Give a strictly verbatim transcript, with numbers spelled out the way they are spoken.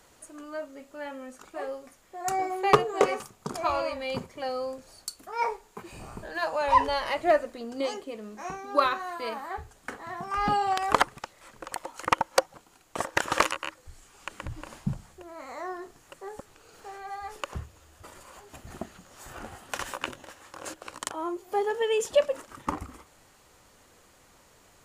Some lovely glamorous clothes. I'm fed up with this totally made clothes. I'm not wearing that. I'd rather be naked and wafted. I'm fed up with these stupid